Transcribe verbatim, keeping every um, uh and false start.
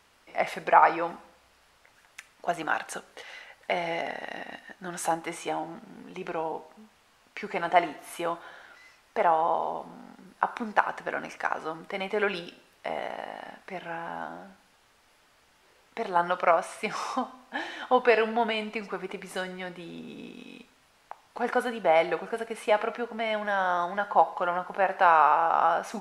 è febbraio, quasi marzo, eh, nonostante sia un libro più che natalizio, però appuntatevelo nel caso, tenetelo lì eh, per, per l'anno prossimo o per un momento in cui avete bisogno di qualcosa di bello, qualcosa che sia proprio come una, una coccola, una coperta su